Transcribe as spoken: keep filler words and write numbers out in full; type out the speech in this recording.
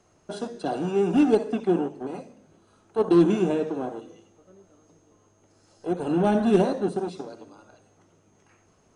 से चाहिए ही व्यक्ति के रूप में, तो देवी है तुम्हारे लिए। एक हनुमान जी है, दूसरे शिवाजी महाराज।